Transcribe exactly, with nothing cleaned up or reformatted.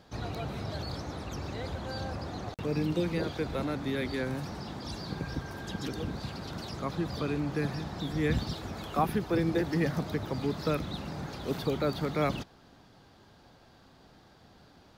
परिंदों के यहाँ पे दाना दिया गया है। देखो काफ़ी परिंदे भी है, काफ़ी परिंदे भी यहाँ पे, कबूतर, वो छोटा छोटा